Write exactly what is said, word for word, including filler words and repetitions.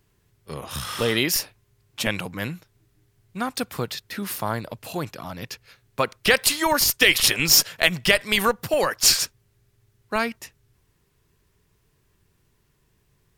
Ugh. Ladies, gentlemen, not to put too fine a point on it, but get to your stations and get me reports. Right?